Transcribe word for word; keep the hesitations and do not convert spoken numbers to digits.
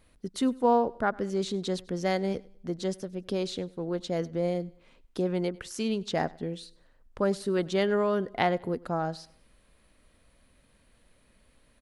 The twofold proposition just presented, the justification for which has been given in preceding chapters, points to a general and adequate cause.